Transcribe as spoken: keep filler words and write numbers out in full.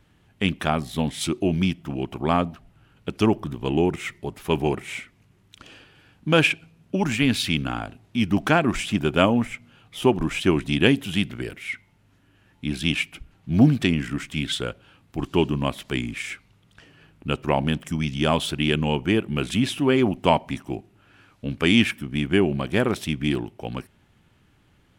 em casos onde se omite o outro lado, a troco de valores ou de favores. Mas urge ensinar, educar os cidadãos sobre os seus direitos e deveres. Existe muita injustiça por todo o nosso país. Naturalmente que o ideal seria não haver, mas isso é utópico. Um país que viveu uma guerra civil como a